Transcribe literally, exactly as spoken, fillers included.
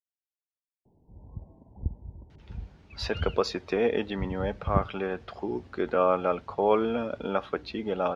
Cette capacité est diminuée par les drogues, l'alcool, la fatigue et l'âge.